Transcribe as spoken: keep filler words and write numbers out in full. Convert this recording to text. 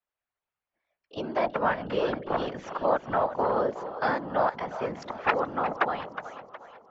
In that one game, he scored no goals, earned no assists, for no points.